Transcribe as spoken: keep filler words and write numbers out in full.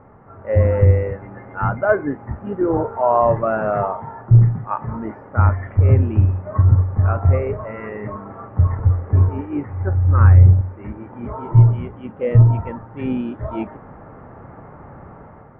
and uh, that's the studio of uh, uh, Mister Kelly. Okay, and it, it, it's just nice. You, you, you, you, you can you can see you.